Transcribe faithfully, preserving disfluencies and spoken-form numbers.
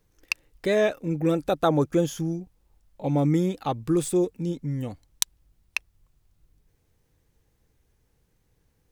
Ke unggulan tata mocuin su omami abloso ni nyo.